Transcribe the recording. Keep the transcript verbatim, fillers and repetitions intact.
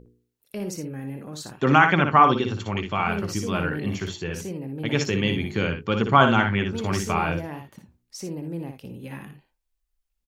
Ensimmäinen osa. They're not going to probably get to twenty-five for people that are interested. I guess they maybe could, but they're probably not going to get to twenty-five. Sinne minäkin jään.